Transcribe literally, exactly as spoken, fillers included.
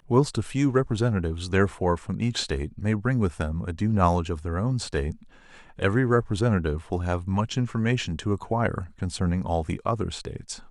Whilst a few representatives therefore from each state may bring with them a due knowledge of their own state, every representative will have much information to acquire concerning all the other states.